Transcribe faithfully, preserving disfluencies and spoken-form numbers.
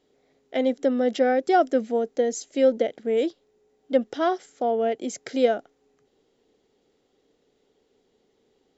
and if the majority of the voters feel that way, the path forward is clear.